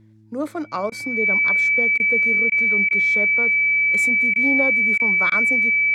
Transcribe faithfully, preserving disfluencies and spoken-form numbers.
Nur von außen wird am Absperrgitter gerüttelt und gescheppert. Es sind die Wiener, die wie vom Wahnsinn